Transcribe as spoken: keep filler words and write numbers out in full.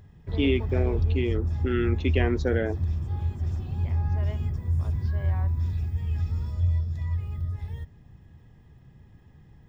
ठीक है, ओके, हम्म ठीक आंसर है। कैंसर है। अच्छा यार।